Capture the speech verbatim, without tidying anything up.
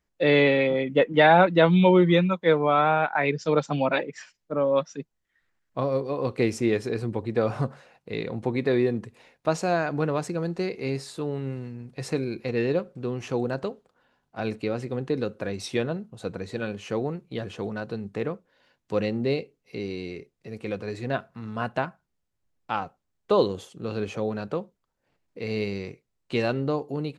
Eh, ya, ya, ya me voy viendo que va a ir sobre samuráis, pero sí. O- o- ok, sí, es, es un poquito, eh, un poquito evidente. Pasa, bueno, básicamente es un, es el heredero de un shogunato al que básicamente lo traicionan, o sea, traicionan al shogun y al shogunato entero. Por ende, eh, el que lo traiciona mata a todos los del shogunato, eh, quedando